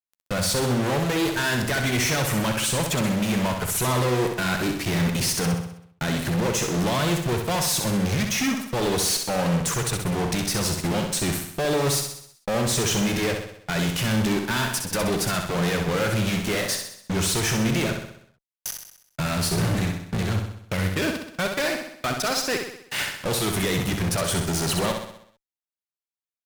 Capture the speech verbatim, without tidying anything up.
Uh, Solomon Romney and Gabby Michelle from Microsoft joining me and Mark Aflalo at eight p.m. Eastern. Uh, you can watch it live with us on YouTube. Follow us on Twitter for more details if you want to. Follow us on social media. Uh, you can do at Double Tap On Air wherever you get your social media. Uh, so there you go. Very good. Okay, fantastic. Also don't forget you can keep in touch with us as well.